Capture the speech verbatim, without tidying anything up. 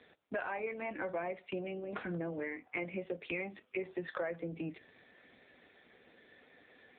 The Iron Man arrives seemingly from nowhere, and his appearance is described in detail.